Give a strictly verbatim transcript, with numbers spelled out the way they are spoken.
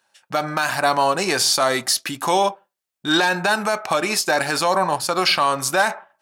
و محرمانه سایکس پیکو، لندن و پاریس در هزار و نهصد و شانزده